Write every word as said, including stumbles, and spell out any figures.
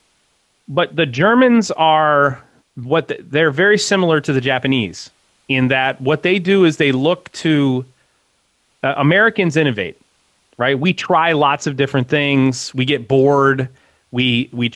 but the Germans are what the, they're very similar to the Japanese in that what they do is they look to uh, Americans innovate, right? We try lots of different things. We get bored. We we